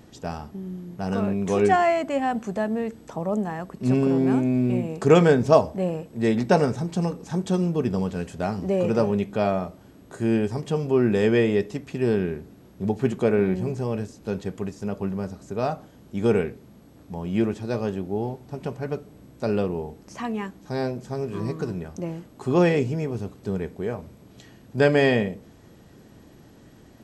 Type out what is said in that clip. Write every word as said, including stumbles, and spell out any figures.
음, 라는 걸 투자에 대한 부담을 덜었나요? 그쵸? 음, 그러면 예. 그러면서 네. 이제 일단은 삼천 불이 넘었잖아요 주당. 네. 그러다 보니까 그 삼천 불 내외의 티피를 목표 주가를 음. 형성을 했었던 제프리스나 골드만삭스가 이거를 뭐 이유를 찾아가지고 삼천팔백 달러로 상향 상향 상향 어. 했거든요. 네. 그거에 힘입어서 급등을 했고요. 그다음에